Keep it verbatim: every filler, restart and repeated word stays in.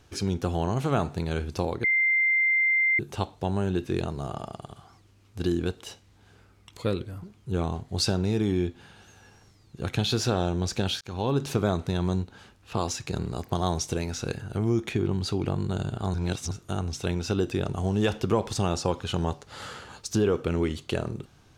liksom inte har några förväntningar överhuvudtaget, tappar man ju lite grann drivet själv. Ja. Ja, och sen är det ju, jag kanske så här, man kanske ska ha lite förväntningar, men fasiken att man anstränger sig. Det vore kul om Solan ansträngde sig lite grann. Hon är jättebra på sådana här saker som att styra upp en weekend.